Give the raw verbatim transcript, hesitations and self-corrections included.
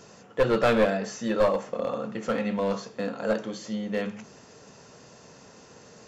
That's the time where I see a lot of uh, different animals, and I like to see them